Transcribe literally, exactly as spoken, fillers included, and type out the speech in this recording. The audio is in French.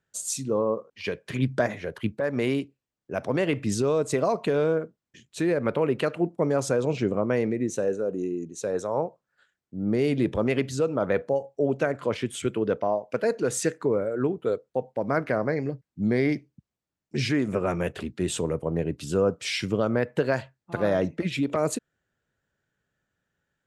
là, je tripais, je tripais, mais la première épisode, c'est rare que, tu sais, mettons, les quatre autres premières saisons, j'ai vraiment aimé les saisons, les, les saisons, mais les premiers épisodes ne m'avaient pas autant accroché tout de suite au départ. Peut-être le cirque, euh, l'autre, pas, pas mal quand même, là, mais j'ai vraiment trippé sur le premier épisode, puis je suis vraiment très, très ouais. hypé. J'y ai pensé